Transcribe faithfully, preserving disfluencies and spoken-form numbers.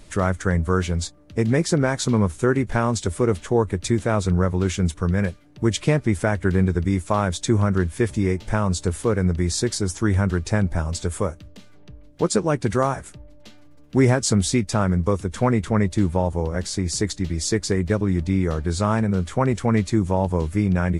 drivetrain versions, it makes a maximum of thirty pounds to foot of torque at two thousand revolutions per minute, which can't be factored into the B five's two hundred fifty-eight pounds to foot and the B six's three hundred ten pounds to foot. What's it like to drive? We had some seat time in both the twenty twenty-two Volvo X C sixty B six A W D R design and the twenty twenty-two Volvo V ninety